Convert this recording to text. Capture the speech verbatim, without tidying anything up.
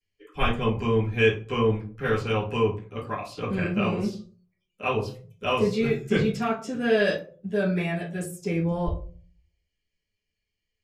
Pinecone, boom, hit, boom, parasail, boom, across. Okay, mm-hmm. that was that was that was. Did you did you talk to the the man at the stable